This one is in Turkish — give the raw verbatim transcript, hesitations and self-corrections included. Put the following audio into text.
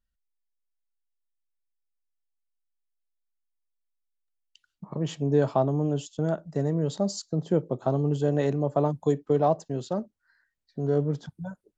Abi şimdi hanımın üstüne denemiyorsan sıkıntı yok. Bak hanımın üzerine elma falan koyup böyle atmıyorsan şimdi öbür türlü